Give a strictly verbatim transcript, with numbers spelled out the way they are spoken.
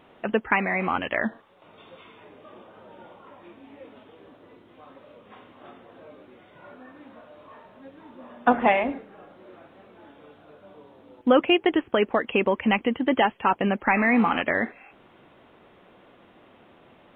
of the primary monitor. Okay. Locate the DisplayPort cable connected to the desktop in the primary monitor